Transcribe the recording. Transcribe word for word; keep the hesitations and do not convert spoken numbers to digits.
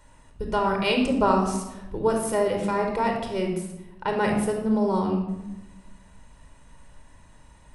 But thar ain't a boss but what said if I'd got kids, I might send them along.